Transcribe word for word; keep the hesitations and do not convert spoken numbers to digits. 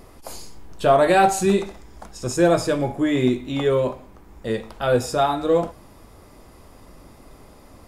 Ciao ragazzi, stasera siamo qui io e Alessandro